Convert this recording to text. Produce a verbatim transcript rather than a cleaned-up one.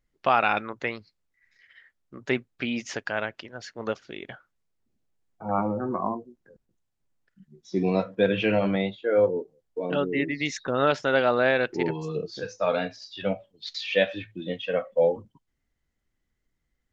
Parado, não tem, não tem pizza, cara, aqui na segunda-feira. Ah, normal. Segunda-feira, geralmente, é o- É o dia quando de os, descanso, né, da galera, tira. os restaurantes tiram, os chefes de cozinha tiram folga.